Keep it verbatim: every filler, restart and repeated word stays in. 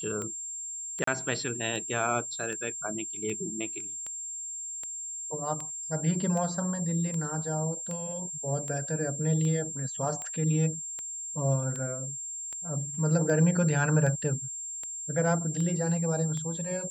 क्या स्पेशल है, क्या अच्छा रहता है खाने के लिए, घूमने के लिए? तो आप अभी के मौसम में दिल्ली ना जाओ तो बहुत बेहतर है अपने लिए, अपने स्वास्थ्य के लिए। और अ, अब मतलब गर्मी को ध्यान में रखते हुए अगर आप दिल्ली जाने के बारे में सोच रहे हो